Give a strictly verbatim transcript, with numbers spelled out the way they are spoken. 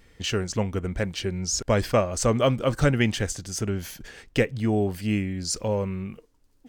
insurance longer than pensions by far. So I'm, I'm I'm kind of interested to sort of get your views on